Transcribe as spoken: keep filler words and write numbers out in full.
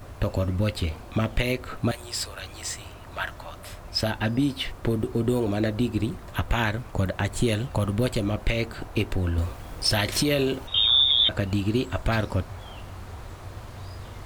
to kod boche mapek manyiso ranyisi mar koth. Saa abich pod odong' mana digri apar kod achiel kod boche mapek e polo. Saa achiel nyaka digri apar kod